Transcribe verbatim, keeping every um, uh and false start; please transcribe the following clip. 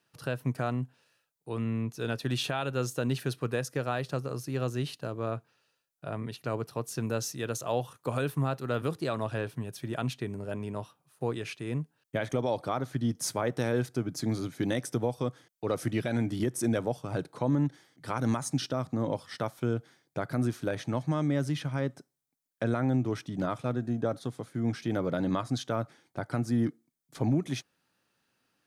treffen kann. Und äh, natürlich schade, dass es dann nicht fürs Podest gereicht hat aus ihrer Sicht, aber ähm, ich glaube trotzdem, dass ihr das auch geholfen hat oder wird ihr auch noch helfen jetzt für die anstehenden Rennen, die noch vor ihr stehen. Ja, ich glaube auch gerade für die zweite Hälfte beziehungsweise für nächste Woche oder für die Rennen, die jetzt in der Woche halt kommen, gerade Massenstart, ne, auch Staffel, da kann sie vielleicht nochmal mehr Sicherheit erlangen durch die Nachlade, die da zur Verfügung stehen, aber dann im Massenstart, da kann sie vermutlich